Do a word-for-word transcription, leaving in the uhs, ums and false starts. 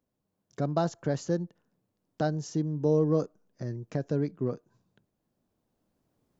Gambas Crescent Tan Sim Boh Road and Caterick Road